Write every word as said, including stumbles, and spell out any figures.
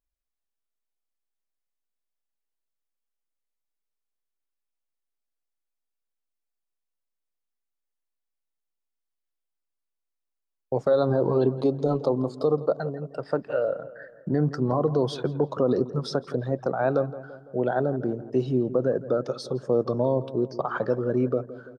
هو فعلا هيبقى غريب جدا. طب نفترض بقى ان انت فجأة نمت النهاردة وصحيت بكرة لقيت نفسك في نهاية العالم، والعالم بينتهي وبدأت بقى تحصل فيضانات ويطلع حاجات غريبة،